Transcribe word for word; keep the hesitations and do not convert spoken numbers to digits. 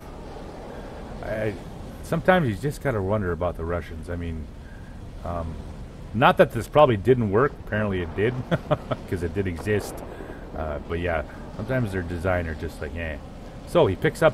I, sometimes you just got to wonder about the Russians. I mean, um, not that this probably didn't work. Apparently it did, because it did exist. Uh, but yeah, sometimes their design are just like, eh. So he picks up